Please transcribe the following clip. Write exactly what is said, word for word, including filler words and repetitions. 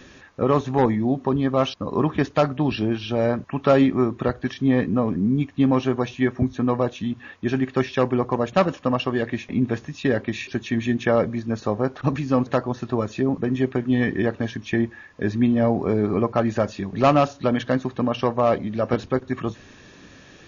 rozwoju, ponieważ no, ruch jest tak duży, że tutaj praktycznie no, nikt nie może właściwie funkcjonować i jeżeli ktoś chciałby lokować nawet w Tomaszowie jakieś inwestycje, jakieś przedsięwzięcia biznesowe, to widząc taką sytuację, będzie pewnie jak najszybciej zmieniał lokalizację. Dla nas, dla mieszkańców Tomaszowa i dla perspektyw rozwoju